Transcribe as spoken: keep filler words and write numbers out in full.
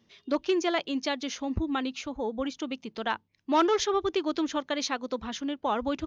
দক্ষিণ জেলা ইনচার্জ শম্ভু মানিক সহ বরিষ্ঠ ব্যক্তিত্বরা। মন্ডল সভাপতি গৌতম সরকারের স্বাগত ভাষণের পর বৈঠক